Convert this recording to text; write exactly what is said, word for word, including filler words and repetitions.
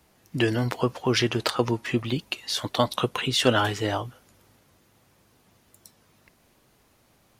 De nombreux projets de travaux publics sont entrepris sur la réserve.